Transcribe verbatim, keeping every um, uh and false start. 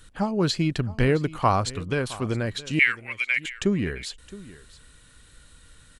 How was he to bear the cost of this for the next year or the next two years?